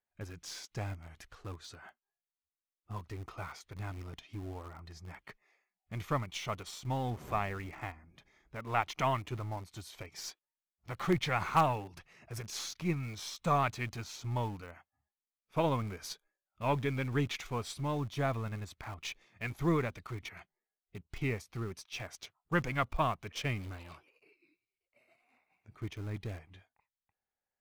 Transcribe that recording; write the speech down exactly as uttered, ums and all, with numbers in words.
as it stammered closer. Ogden clasped an amulet he wore around his neck, and from it shot a small fiery hand that latched onto the monster's face. The creature howled as its skin started to smolder. Following this, Ogden then reached for a small javelin in his pouch and threw it at the creature. It pierced through its chest, ripping apart the chainmail. The creature lay dead,